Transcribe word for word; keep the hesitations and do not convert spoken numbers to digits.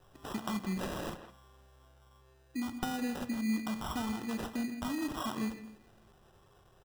The obvious. My earliest memory of home was when I was home.